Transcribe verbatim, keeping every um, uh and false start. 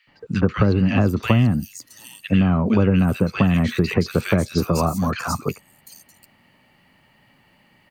the president has a plan. And now whether or not that plan actually takes effect is a lot more complicated.